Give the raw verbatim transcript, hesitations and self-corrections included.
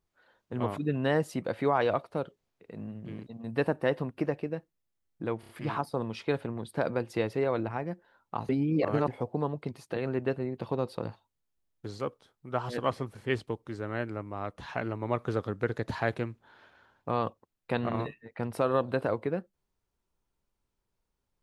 اه. المفروض الناس يبقى في وعي اكتر ان مم. ان الداتا بتاعتهم كده كده لو في مم. حصل مشكله في المستقبل سياسيه ولا حاجه، في اه. اداره الحكومه ممكن تستغل الداتا دي وتاخدها لصالحها. بالظبط، ده حصل اصلا في فيسبوك زمان لما تح... لما مارك زوكربيرج اتحاكم. اه كان اه. كان سرب داتا او كده.